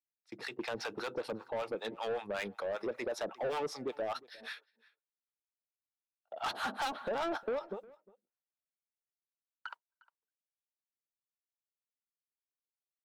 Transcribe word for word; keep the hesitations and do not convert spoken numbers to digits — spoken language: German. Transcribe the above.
Sie kriegt die ganze Dritte von vorne hin. Oh mein Gott, ich habe die ganze Zeit außen gedacht.